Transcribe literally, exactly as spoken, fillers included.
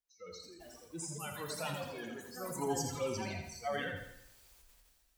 This is my first time up there. Rules and cozy. How are you?